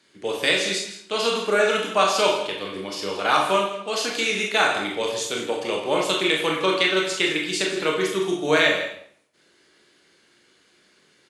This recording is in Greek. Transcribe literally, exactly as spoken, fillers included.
Υποθέσεις τόσο του Προέδρου του Πασόκ και των δημοσιογράφων, όσο και ειδικά την υπόθεση των υποκλοπών στο τηλεφωνικό κέντρο της Κεντρικής Επιτροπής του Κουκουέ.